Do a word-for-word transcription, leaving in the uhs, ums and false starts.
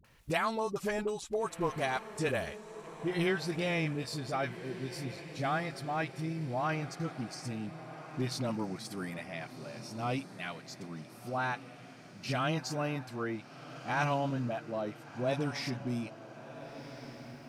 Download the FanDuel Sportsbook app today. Here's the game. This is I. This is Giants, my team, Lions, Cookies team. This number was three and a half last night. Now it's three flat. Giants laying three at home in MetLife. Weather should be